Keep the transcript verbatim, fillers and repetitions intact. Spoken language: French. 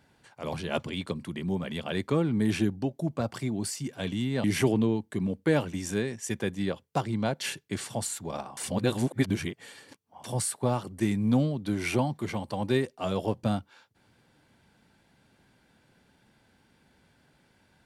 Alors j'ai appris, comme tous les mômes, à lire à l'école, mais j'ai beaucoup appris aussi à lire les journaux que mon père lisait, c'est-à-dire Paris Match et François. François, des noms de gens que j'entendais à Europe un.